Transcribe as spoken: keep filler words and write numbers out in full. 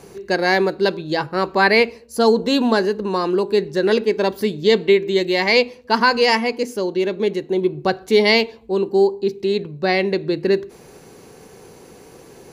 कर रहा है। मतलब यहाँ पर सऊदी मस्जिद मामलों के जनरल की तरफ से ये अपडेट दिया गया है। कहा गया है कि सऊदी अरब में जितने भी बच्चे हैं उनको स्ट्रीट बैंड वितरित